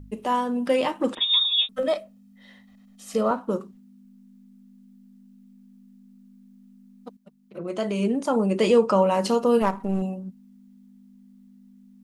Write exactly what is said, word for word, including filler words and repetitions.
người ta gây áp lực luôn đấy, siêu áp lực. Kiểu người ta đến xong rồi người ta yêu cầu là cho tôi gặp